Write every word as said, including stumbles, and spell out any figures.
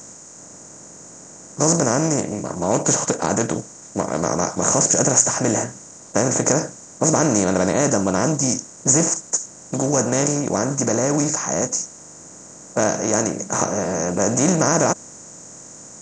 غصب عني ما عدتش اطيق قعدته، ما ما ما خلاص مش قادر استحملها. فاهم الفكره؟ غصب عني، انا بني ادم وانا عندي زفت جوه دماغي وعندي بلاوي في حياتي، فيعني بديل معاه